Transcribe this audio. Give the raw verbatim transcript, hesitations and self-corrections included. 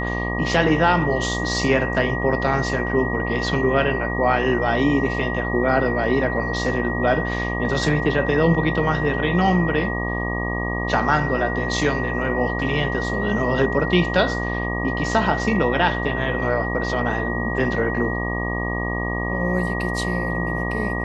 y ya le damos cierta importancia al club porque es un lugar en el cual va a ir gente a jugar, va a ir a conocer el lugar, entonces viste, ya te da un poquito más de renombre, llamando la atención de nuevos clientes o de nuevos deportistas, y quizás así lográs tener nuevas personas dentro del club. Oye, qué chévere, mira que